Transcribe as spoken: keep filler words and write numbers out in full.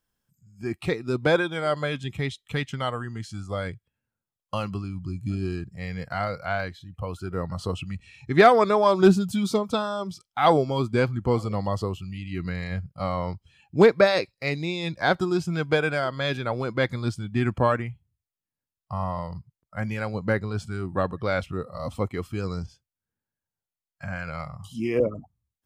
the the Better Than I Imagined Kaytranada remix is like unbelievably good, and I, I actually posted it on my social media. If y'all want to know what I'm listening to sometimes, I will most definitely post it on my social media, man. Um, went back, and then after listening to Better Than I Imagined, I went back and listened to Dinner Party. Um, and then I went back and listened to Robert Glasper, uh, Fuck Your Feelings. And uh, yeah,